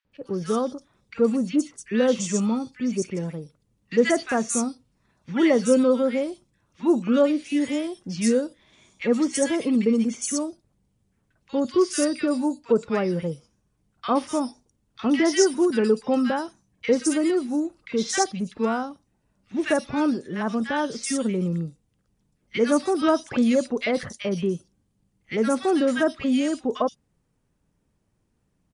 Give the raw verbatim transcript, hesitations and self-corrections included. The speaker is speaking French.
aux ordres que vous dites leur jugement plus éclairé. De cette façon, vous les honorerez, vous glorifierez Dieu et vous serez une bénédiction pour tous ceux que vous côtoyerez. Enfants, engagez-vous dans le combat et souvenez-vous que chaque victoire vous fait prendre l'avantage sur l'ennemi. Les enfants doivent prier pour être aidés. Les enfants devraient prier pour obtenir